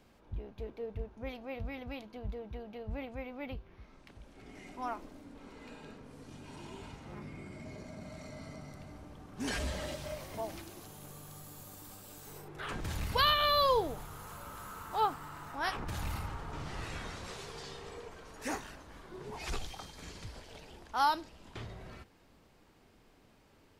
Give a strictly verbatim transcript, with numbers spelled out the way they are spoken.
Do, do, do, do, really, really, really, really, do, do, do, do, really, really, really. Hold on. Whoa. Whoa! Oh, what? Um.